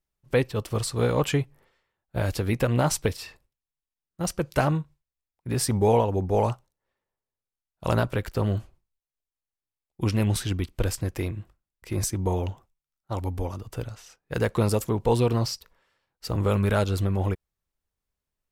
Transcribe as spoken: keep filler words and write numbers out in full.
Opäť otvor svoje oči a ja ťa vítam naspäť. Naspäť tam, kde si bol alebo bola. Ale napriek tomu už nemusíš byť presne tým, kým si bol alebo bola doteraz. Ja ďakujem za tvoju pozornosť. Som veľmi rád, že sme mohli